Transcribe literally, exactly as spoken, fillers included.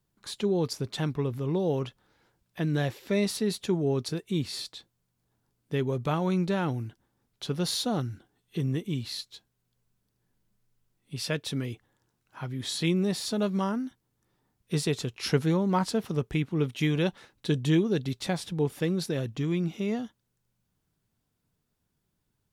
towards the temple of the Lord, and their faces towards the east. They were bowing down to the sun in the east. He said to me, "Have you seen this, Son of man? Is it a trivial matter for the people of Judah to do the detestable things they are doing here?"